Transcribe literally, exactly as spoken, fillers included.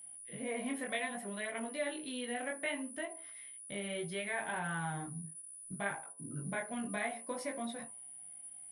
Es enfermera en la Segunda Guerra Mundial y de repente eh, llega a... Va, va, con, va a Escocia con su esposa